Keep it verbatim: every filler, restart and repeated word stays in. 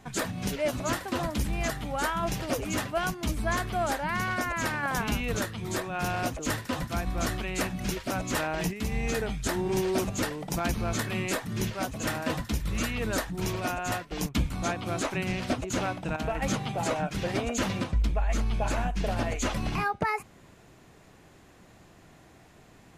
Levanta a mãozinha pro alto e vamos adorar. Vira pro lado, vai pra frente e pra trás. Vira pro outro, vai pra frente e pra trás. Vira pro lado, vai pra frente e pra trás. Vai para frente, vai para trás. É o passo.